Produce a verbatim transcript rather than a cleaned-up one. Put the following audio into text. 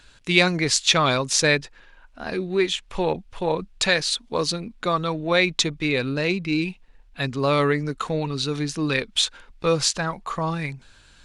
The youngest child said, "I wish poor, poor Tess wasn't gone away to be a lady," and lowering the corners of his lips, burst out crying.